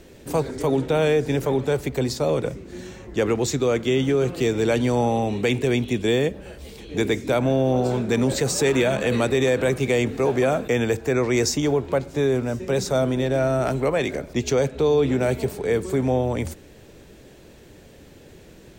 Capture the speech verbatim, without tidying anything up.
Facultades, tiene facultades fiscalizadoras. Y a propósito de aquello es que del año veinte veintitrés detectamos denuncias serias en materia de prácticas impropias en el estero Riecillo por parte de una empresa minera Anglo American. Dicho esto, y una vez que fuimos